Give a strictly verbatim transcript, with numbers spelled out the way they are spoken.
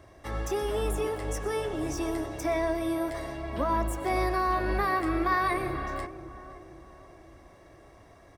Tease you, squeeze you, tell you what's been on my mind.